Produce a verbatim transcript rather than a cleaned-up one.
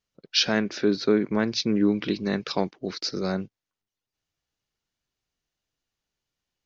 scheint für so manchen Jugendlichen ein Traumberuf zu sein.